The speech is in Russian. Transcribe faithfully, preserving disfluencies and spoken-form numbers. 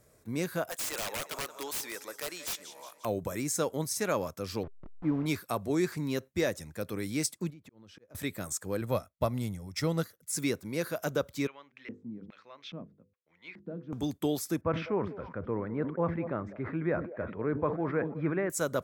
меха от сероватого до светло-коричневого, а у Бориса он серовато-желтый. И у них обоих нет пятен, которые есть у детенышей африканского льва. По мнению ученых, цвет меха адаптирован для снежных ландшафтов. У них также был толстый подшерсток, которого нет у африканских львят, который, похоже, является адаптацией